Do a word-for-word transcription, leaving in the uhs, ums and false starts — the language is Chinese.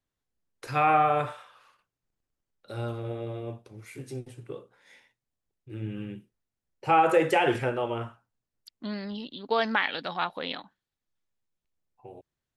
它呃不是金属做的，嗯，它在家里看得到吗？嗯，如果你买了的话会有。